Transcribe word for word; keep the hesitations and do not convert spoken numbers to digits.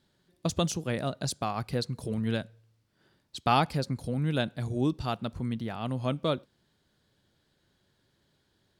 og sponsoreret af Sparekassen Kronjylland. Sparekassen Kronjylland er hovedpartner på Mediano håndbold.